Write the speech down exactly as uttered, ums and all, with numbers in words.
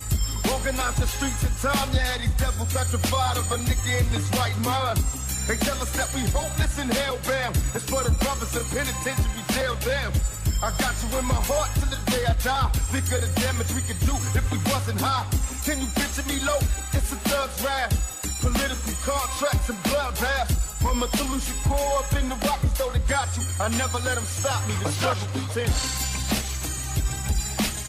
Organize the streets in time, yeah, these devils petrified of a nigga in his right mind. They tell us that we hopeless and hellbound. It's for the brothers in penitentiary jail down. I got you in my heart till the day I die. Think of the damage we could do if we wasn't high. Can you picture me low? It's a thug's rap. Political contracts and blood baths. From a Toulouse Shakur up in the Rockies, though they got you. I never let them stop me. The struggle continues.